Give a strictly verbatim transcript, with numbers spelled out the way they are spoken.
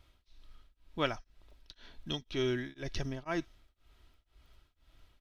Voilà. Donc euh, la caméra est